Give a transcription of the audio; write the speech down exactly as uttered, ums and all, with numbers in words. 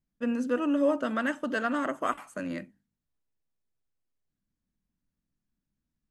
بالنسبة له اللي هو طب ما انا اخد اللي انا اعرفه احسن يعني.